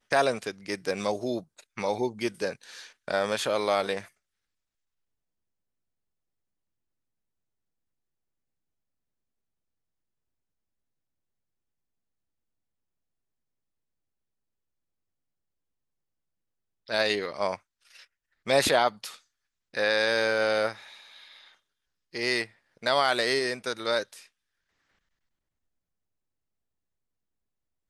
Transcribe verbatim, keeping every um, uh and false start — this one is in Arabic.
تالنتد جدا، موهوب، موهوب جدا. آه ما شاء الله عليه. ايوه اه. ماشي يا عبدو. آه... ايه ناوي على ايه انت دلوقتي؟